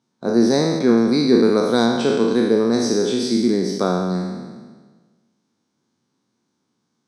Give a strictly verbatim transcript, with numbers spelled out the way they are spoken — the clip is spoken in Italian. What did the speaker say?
Ad esempio, un video per la Francia potrebbe non essere accessibile in Spagna.